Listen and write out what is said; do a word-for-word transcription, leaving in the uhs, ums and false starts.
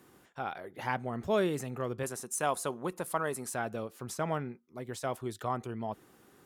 uh, have more employees and grow the business itself. So with the fundraising side, though, from someone like yourself who's gone through multiple